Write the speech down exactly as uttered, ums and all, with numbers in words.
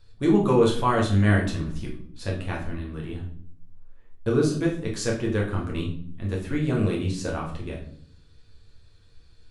"We will go as far as Meryton with you," said Catherine and Lydia. Elizabeth accepted their company, and the three young ladies set off together.